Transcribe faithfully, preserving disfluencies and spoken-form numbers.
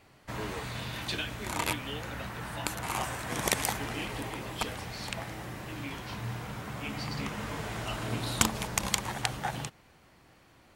Tonight we will do more about the final pathways for the activated jets in the ocean.